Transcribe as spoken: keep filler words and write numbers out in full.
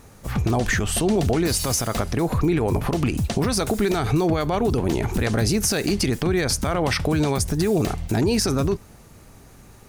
на общую сумму более ста сорока трёх миллионов рублей. Уже закуплено новое оборудование, преобразится и территория старого школьного стадиона. На ней создадут